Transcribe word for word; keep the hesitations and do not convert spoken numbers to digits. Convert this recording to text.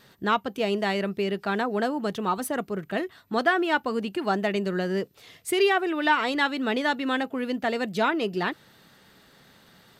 நாற்பத்தி ஐந்தாயிரம் பேருக்கான உணவு மற்றும் அவசர பொருட்கள் மொதாமியா பகுதிக்கு வந்தடைந்துள்ளது. சிரியாவில் உள்ள ஐநாவின் மனிதாபிமான குழுவின் தலைவர் ஜான் எக்லாண்ட்